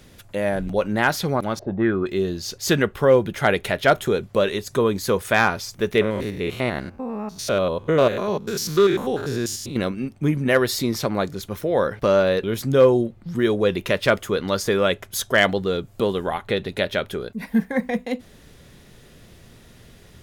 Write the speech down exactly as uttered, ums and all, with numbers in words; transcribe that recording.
And what NASA wants to do is send a probe to try to catch up to it, but it's going so fast that they don't think they can. So they're like, oh, this is really cool. This, you know, we've never seen something like this before, but there's no real way to catch up to it unless they like scramble to build a rocket to catch up to it. Right.